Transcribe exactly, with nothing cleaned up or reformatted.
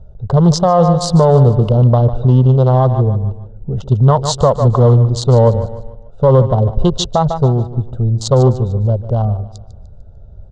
The commissars of Smolny began by pleading and arguing, which did not stop the growing disorder, followed by pitched battles between soldiers and Red Guards.